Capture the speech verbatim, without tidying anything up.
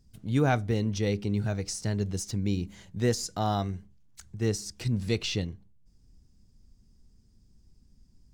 you have been, Jake, and you have extended this to me, this um, this conviction